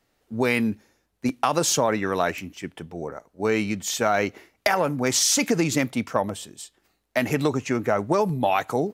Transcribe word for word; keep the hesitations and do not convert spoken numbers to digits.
when the other side of your relationship to Border, where you'd say, Alan, we're sick of these empty promises. And he'd look at you and go, well, Michael,